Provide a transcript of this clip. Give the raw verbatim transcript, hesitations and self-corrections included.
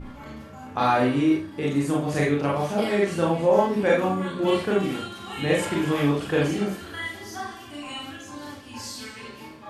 Aí eles não conseguem ultrapassar, eles dão volta e pegam um outro caminho. Nessa que eles vão em outro caminho,